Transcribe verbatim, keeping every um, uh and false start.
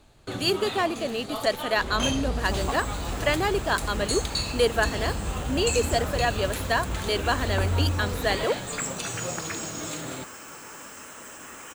దీర్ఘకాలిక నీటి సరఫరా అమలులో భాగంగా ప్రణాళిక అమలు, నిర్వహణ, నీటి సరఫరా వ్యవస్థ నిర్వహణ వంటి అంశాల్లో